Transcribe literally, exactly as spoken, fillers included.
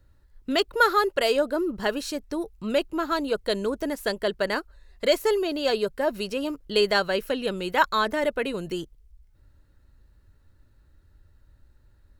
మెక్మహాన్ ప్రయోగం భవిష్యత్తు మెక్మహాన్ యొక్క నూతన సంకల్పన రెసల్మేనియా యొక్క విజయం లేదా వైఫల్యం మీద ఆధారపడి ఉంది.